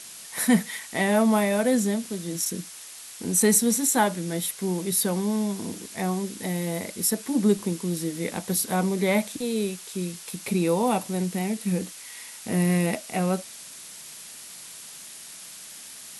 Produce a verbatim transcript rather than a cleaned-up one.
É o maior exemplo disso. Não sei se você sabe, mas, tipo, isso é um, é um, é, isso é público, inclusive. A, pesso- a mulher que, que, que criou a Planned Parenthood, é, ela